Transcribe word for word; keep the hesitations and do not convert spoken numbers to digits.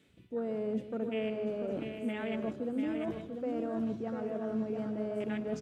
Pues porque me habían cogido en vivo, pero mi tía me había hablado muy bien de la universidad.